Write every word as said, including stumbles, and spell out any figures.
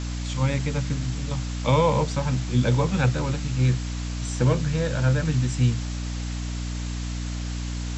شويه كده في البحر. اه اه بصراحه الاجواء في الغردقه ولا في غير، بس برضه هي الغردقه مش بسين.